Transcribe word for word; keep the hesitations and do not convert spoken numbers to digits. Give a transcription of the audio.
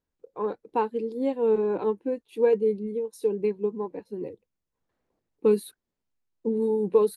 en par lire, heu, un peu, tu vois, des livres sur le développement personnel. Parce ou parce